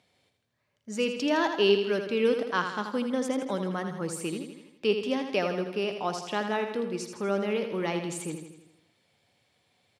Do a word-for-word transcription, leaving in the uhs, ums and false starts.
যেতিয়া এই প্ৰতিৰোধ আশাশূন্য যেন অনুমান হৈছিল, তেতিয়া তেওঁলোকে অস্ত্ৰাগাৰটো বিস্ফোৰণেৰে উৰাই দিছিল।